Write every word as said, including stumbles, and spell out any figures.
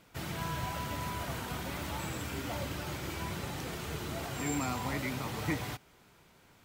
Nhưng mà quay điện thoại